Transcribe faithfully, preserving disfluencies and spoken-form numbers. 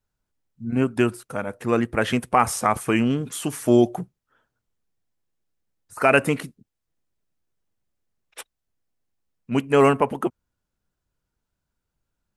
Meu Deus, cara, aquilo ali pra gente passar foi um sufoco. Os caras têm que. Muito neurônio pra pouca.